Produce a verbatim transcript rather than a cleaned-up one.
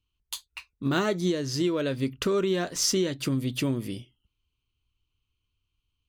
Maji ya ziwa la Victoria si ya chumvi chumvi.